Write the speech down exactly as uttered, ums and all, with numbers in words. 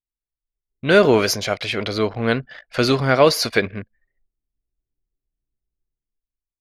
Neurowissenschaftliche Untersuchungen versuchen herauszufinden